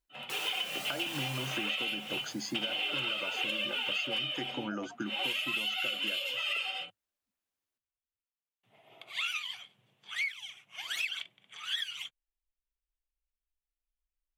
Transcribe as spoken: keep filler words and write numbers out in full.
Hay menos riesgo de toxicidad con la vasodilatación que con los glucósidos cardíacos.